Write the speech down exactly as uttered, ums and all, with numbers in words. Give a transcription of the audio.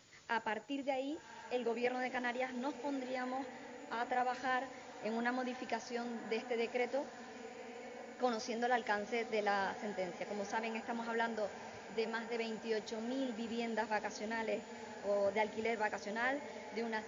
A partir de ahí, el Gobierno de Canarias nos pondríamos a trabajar en una modificación de este decreto, conociendo el alcance de la sentencia. Como saben, estamos hablando de más de veintiocho mil viviendas vacacionales o de alquiler vacacional, de unas